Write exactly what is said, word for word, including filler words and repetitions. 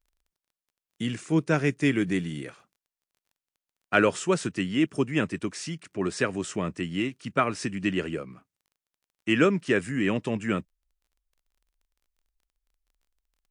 Il faut arrêter le délire. Alors soit ce théier produit un thé toxique pour le cerveau, soit un théier qui parle, c'est du délirium. Et l'homme qui a vu et entendu un